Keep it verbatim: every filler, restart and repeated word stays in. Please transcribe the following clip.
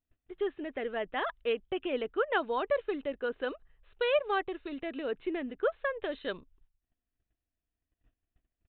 చూసిన తర్వాత ఎట్టకేలకు నా వాటర్ ఫిల్టర్ కోసం స్పేర్ వాటర్ ఫిల్టర్లు వచ్చినందుకు సంతోషం.